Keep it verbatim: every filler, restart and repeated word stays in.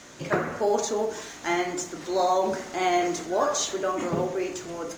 Our portal and the blog and watch. We're don't go all the way towards